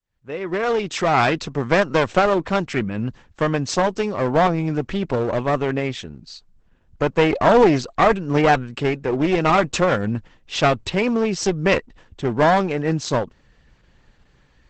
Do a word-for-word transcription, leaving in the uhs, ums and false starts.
They rarely try to prevent their fellow countrymen from insulting or wronging the people of other nations, but they always ardently advocate that we in our turn shall tamely submit to wrong and insult.